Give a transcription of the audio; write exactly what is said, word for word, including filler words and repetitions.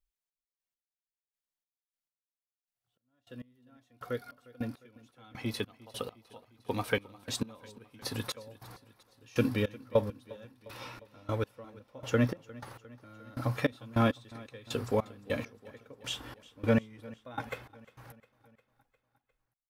So nice and nice and quick, not spending too much time heating up hot at that pot. Put my finger on it, it's not overheated at all. There shouldn't be any problems there uh, with frying the pots or anything. Uh, okay, so now it's just a case of winding the actual cups. We're going to use them back.